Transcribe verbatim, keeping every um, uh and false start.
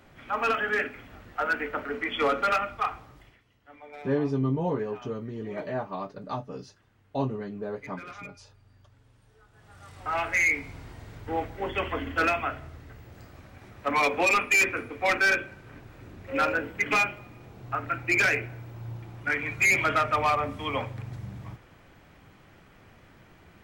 There is a memorial to Amelia Earhart and others, honouring their accomplishments. Aking buong puso pasasalamat sa mga volunteers and supporters na nagsipan at nagbigay ng hindi matatawarang tulong.